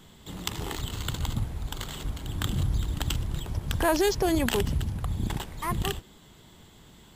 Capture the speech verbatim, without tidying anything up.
Скажи что-нибудь.